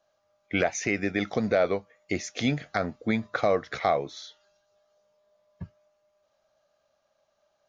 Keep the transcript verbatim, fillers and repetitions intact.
La sede del condado es King and Queen Courthouse.